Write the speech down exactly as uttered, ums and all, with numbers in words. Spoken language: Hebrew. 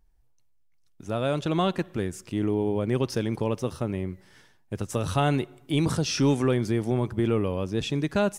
זה הרעיון של המרקט פלייס, כאילו אני רוצה למכור לצרכנים, את הצרכן, אם חשוב לו אם זה יבוא מקביל או לא, אז יש אינדיקציה.